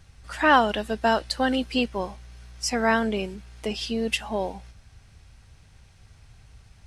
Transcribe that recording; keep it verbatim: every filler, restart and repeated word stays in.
Crowd of about twenty people surrounding the huge hole.